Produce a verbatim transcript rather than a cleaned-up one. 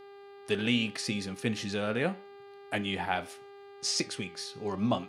the league season finishes earlier and you have six weeks or a month